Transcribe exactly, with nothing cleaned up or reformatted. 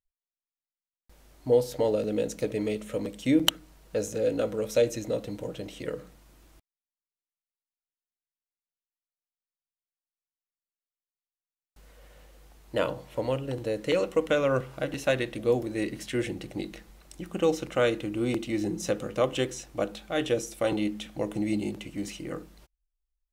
Most small elements can be made from a cube, as the number of sides is not important here. Now, for modeling the tail propeller, I decided to go with the extrusion technique. You could also try to do it using separate objects, but I just find it more convenient to use here.